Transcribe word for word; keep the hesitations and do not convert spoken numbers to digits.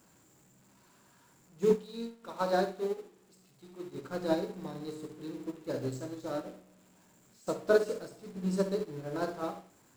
जो कि कहा जाए तो स्थिति को देखा जाए माननीय सुप्रीम कोर्ट के आदेशानुसार सत्तर से अस्सी प्रतिशत निर्णय था